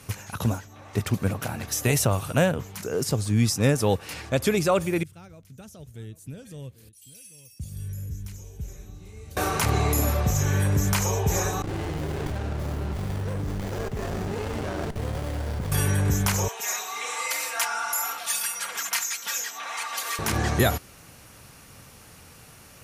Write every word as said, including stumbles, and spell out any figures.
Ach, guck mal, der tut mir doch gar nichts. Der ist doch, ne, der ist doch süß, ne, so. Natürlich ist auch wieder die Frage, ob du das auch willst, ne, so. Ne, so. Ja.